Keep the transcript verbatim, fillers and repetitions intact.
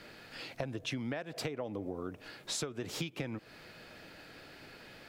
and that you meditate on the Word so that He can